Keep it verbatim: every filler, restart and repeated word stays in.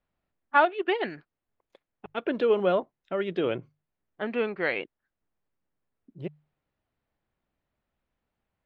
How have you been? I've been doing well. How are you doing? I'm doing great. Yeah.